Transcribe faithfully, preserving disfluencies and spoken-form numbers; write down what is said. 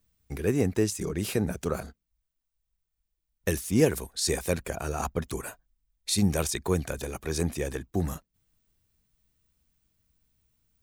Ingredientes de origen natural. El ciervo se acerca a la apertura, sin darse cuenta de la presencia del puma.